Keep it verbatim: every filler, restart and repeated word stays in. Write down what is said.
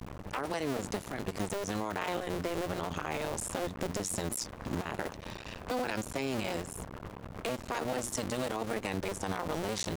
our wedding was different because it was in Rhode Island, they live in Ohio, so the distance mattered. But what I'm saying is, if I was to do it over again based on our relationship,